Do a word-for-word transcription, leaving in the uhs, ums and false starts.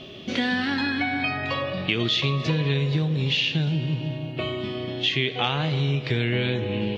有情的人用一生去爱一个人。